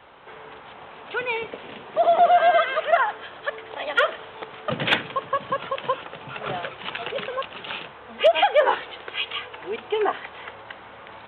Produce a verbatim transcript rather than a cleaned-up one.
Johnny! Sayang. Ja. Gut gemacht. Gut gemacht.